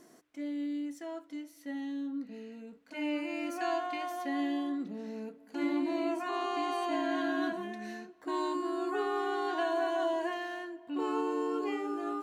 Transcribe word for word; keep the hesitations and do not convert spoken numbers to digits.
Days of December, days of December, come around, come around, blow in the